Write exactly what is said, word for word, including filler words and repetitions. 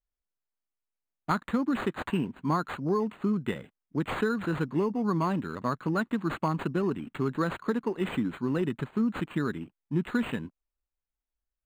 October sixteenth marks World Food Day, which serves as a global reminder of our collective responsibility to address critical issues related to food security, nutrition,